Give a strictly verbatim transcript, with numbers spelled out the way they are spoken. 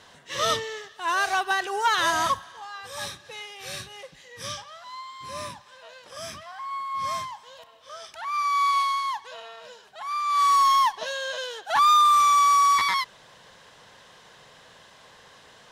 Araba luah.